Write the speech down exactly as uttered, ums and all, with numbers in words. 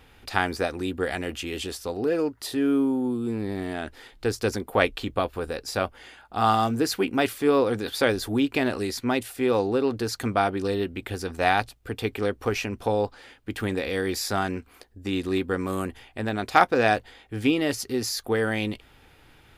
times that Libra energy is just a little too, eh, just doesn't quite keep up with it. So um, this week might feel, or this, sorry, this weekend at least, might feel a little discombobulated because of that particular push and pull between the Aries Sun, the Libra Moon. And then on top of that, Venus is squaring